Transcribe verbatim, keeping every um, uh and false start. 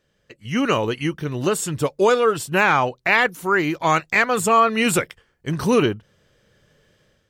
You know that you can listen to Oilers Now ad-free on Amazon Music, included